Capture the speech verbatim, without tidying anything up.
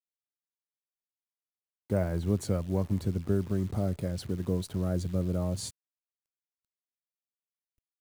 Guys, what's up? Welcome to the Bird Brain Podcast, where the goal is to rise above it all.